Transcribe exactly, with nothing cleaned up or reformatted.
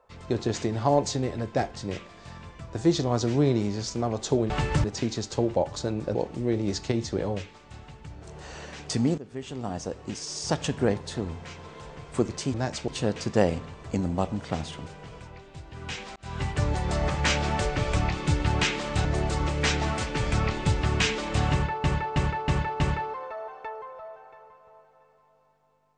You're just enhancing it and adapting it. The visualiser really is just another tool in the teacher's toolbox, and what really is key to it all. To me, the visualiser is such a great tool for the teacher today in the modern classroom.